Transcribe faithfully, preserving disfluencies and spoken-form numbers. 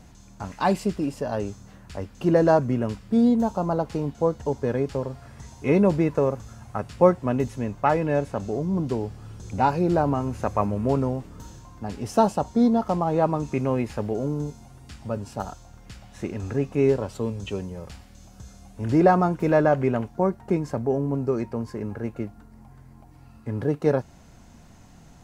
Ang I C T S I ay kilala bilang pinakamalaking port operator, innovator at port management pioneer sa buong mundo dahil lamang sa pamumuno ng isa sa pinakamayamang Pinoy sa buong bansa, si Enrique Razon Junior Hindi lamang kilala bilang port king sa buong mundo itong si Enrique Enrique Razon